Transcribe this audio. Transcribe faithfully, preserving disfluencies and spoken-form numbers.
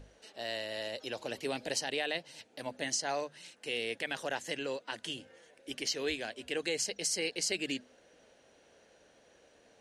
eh, y los colectivos empresariales hemos pensado que qué mejor hacerlo aquí y que se oiga. Y creo que ese, ese, ese grito